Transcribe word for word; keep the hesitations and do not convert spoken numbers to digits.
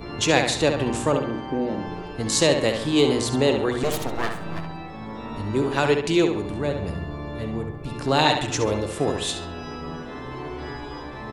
Jack stepped in front of his band and said that he and his men were used to wrestling and knew how to deal with the Red Men and would be glad to join the force.